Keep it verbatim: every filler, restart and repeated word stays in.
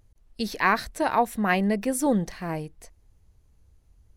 Ich achte auf meine Gesundheit.